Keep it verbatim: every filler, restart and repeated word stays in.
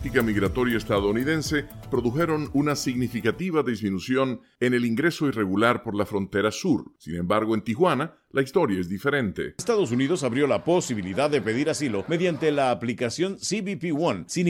política migratoria estadounidense produjeron una significativa disminución en el ingreso irregular por la frontera sur. Sin embargo, en Tijuana, la historia es diferente. Estados Unidos abrió la posibilidad de pedir asilo mediante la aplicación C B P One, sin